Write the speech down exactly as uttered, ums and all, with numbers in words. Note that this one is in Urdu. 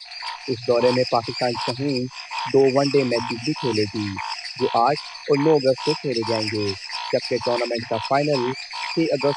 اس دورے میں پاکستان سمیت دو ون ڈے میچز بھی کھیلے گی جو آٹھ اور نو اگست کو کھیلے جائیں گے، جبکہ ٹورنامنٹ کا فائنل چھ اگست